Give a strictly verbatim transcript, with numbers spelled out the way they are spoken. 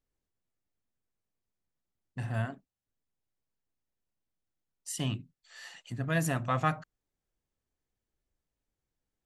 Aham. Sim. Então, por exemplo, a